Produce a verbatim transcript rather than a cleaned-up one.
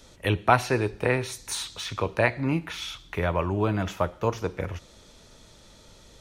El passe de tests psicotècnics que avaluen els factors de personalitat.